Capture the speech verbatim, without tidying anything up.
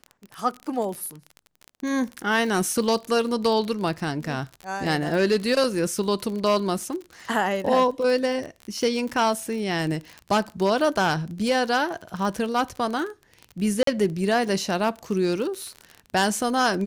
hakkım olsun. Hı, aynen slotlarını doldurma kanka. Aynen. Yani öyle diyoruz ya slotum dolmasın. Aynen. O böyle şeyin kalsın yani. Bak bu arada bir ara hatırlat bana biz evde birayla şarap kuruyoruz. Ben sana